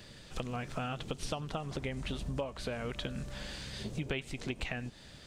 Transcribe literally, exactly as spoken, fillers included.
like that, but sometimes the game just bugs out and you basically can't